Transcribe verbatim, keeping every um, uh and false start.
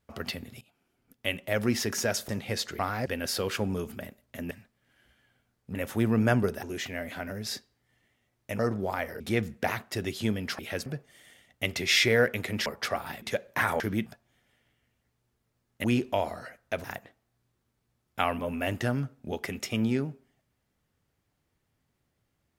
opportunity. And every success in history has been a social movement. And then, and if we remember that evolutionary hunters and hardwire give back to the human tribe has and to share and control our tribe to our tribute, and we are ever that. Our momentum will continue.